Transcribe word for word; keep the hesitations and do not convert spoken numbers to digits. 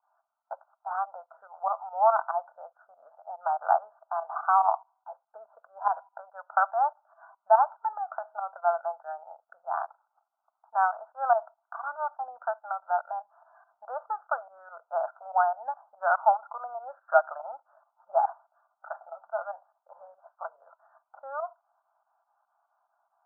expanded to what more I could achieve in my life and how I basically had a bigger purpose, that's when my personal development journey began. Now, if you're like, I don't know if I need personal development, this is for you if, one, you're homeschooling and you're struggling. Yes, personal development is for you. Two,